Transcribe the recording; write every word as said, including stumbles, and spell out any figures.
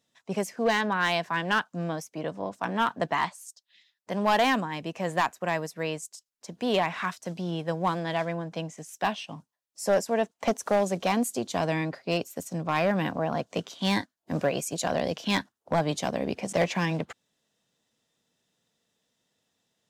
Because who am I if I'm not the most beautiful, if I'm not the best? Then what am I? Because that's what I was raised to be. I have to be the one that everyone thinks is special. So it sort of pits girls against each other and creates this environment where like they can't embrace each other. They can't love each other because they're trying to